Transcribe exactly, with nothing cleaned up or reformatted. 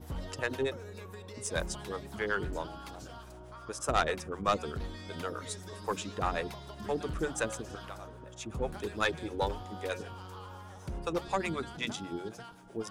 attendant princess for a very long time. Besides, her mother, the nurse, before she died, told the princess and her daughter that she hoped they might be long together. So the party with Jiju was